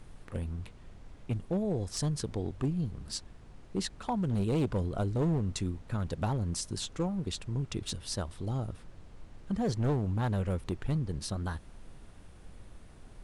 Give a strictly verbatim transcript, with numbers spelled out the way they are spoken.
bring in all sensible beings, is commonly able alone to counterbalance the strongest motives of self-love, and has no manner of dependence on that